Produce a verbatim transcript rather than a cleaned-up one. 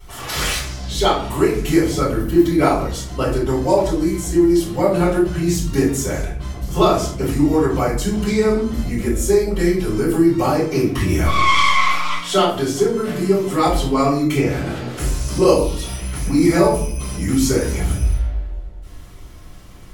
Shop great gifts under fifty dollars, like the DeWalt Elite Series one hundred piece bid set. Plus, if you order by two p.m., you get same-day delivery by eight p.m. Shop December deal drops while you can. Lowe's. We help, you save.